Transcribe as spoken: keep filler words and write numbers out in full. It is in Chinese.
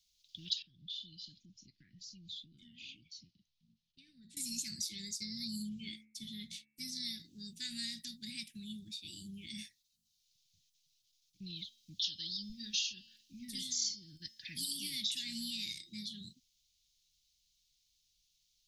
多尝试一些自己感兴趣的事情。因为我自己想学的其实是音乐，就是但是我爸妈都不太同意我学音乐。你指的音乐是乐器类还是音乐专业那种？